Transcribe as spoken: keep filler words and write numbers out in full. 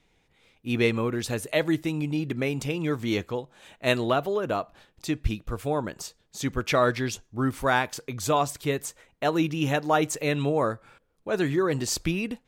eBay Motors has everything you need to maintain your vehicle and level it up to peak performance. Superchargers, roof racks, exhaust kits, L E D headlights, and more. Whether you're into speed,